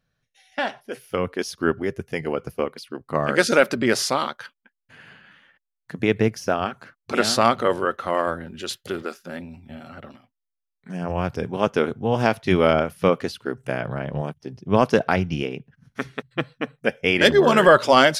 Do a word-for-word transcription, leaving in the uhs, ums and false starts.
The focus group. We have to think of what the focus group car is. I guess it'd have to be a sock. Could be a big sock. Put yeah. a sock over a car and just do the thing. Yeah, I don't know. Yeah, we'll have to. We'll have to. We'll have to uh, focus group that, right? We'll have to. We'll have to ideate. the Maybe word. One of our clients